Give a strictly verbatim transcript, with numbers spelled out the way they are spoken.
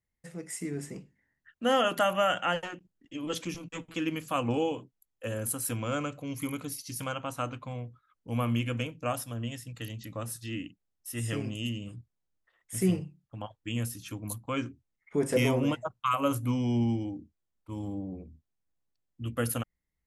reflexivo, assim. Não, eu tava. aí Eu acho que eu juntei o que ele me falou eh, essa semana com um filme que eu assisti semana passada com uma amiga bem próxima a mim, assim, que a gente gosta de se Sim, reunir, enfim, sim. tomar um vinho, assistir alguma coisa. Putz, é E bom, uma né? das falas do, do, do personagem.